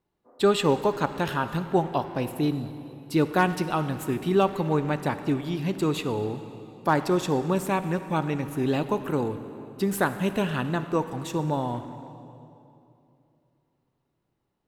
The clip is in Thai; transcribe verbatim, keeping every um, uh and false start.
โจโฉก็ขับทหารทั้งปวงออกไปสิ้นเจียวก้านจึงเอาหนังสือที่ลอบขโมยมาจากจิวยี่ให้โจโฉฝ่ายโจโฉเมื่อทราบเนื้อความในหนังสือแล้วก็โกรธจึงสั่งให้ทหารนำตัวของชัวมอ